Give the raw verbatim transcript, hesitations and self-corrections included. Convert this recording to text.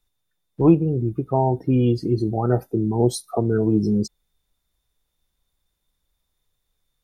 Reading difficulties is one of the most common reasons.